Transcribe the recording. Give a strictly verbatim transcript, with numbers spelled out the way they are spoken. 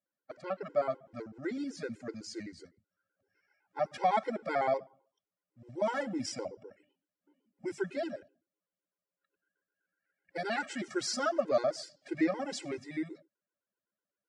I'm talking about the reason for the season. I'm talking about why we celebrate. We forget it. And actually, for some of us, to be honest with you,